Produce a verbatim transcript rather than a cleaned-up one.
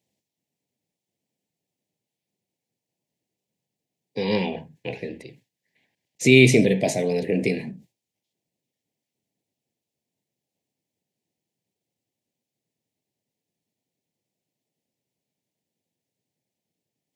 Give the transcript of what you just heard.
Ah, Argentina. Sí, siempre pasa algo en Argentina.